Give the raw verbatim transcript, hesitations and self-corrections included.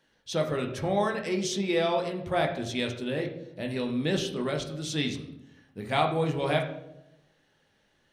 suffered a torn A C L in practice yesterday, and he'll miss the rest of the season. The Cowboys will have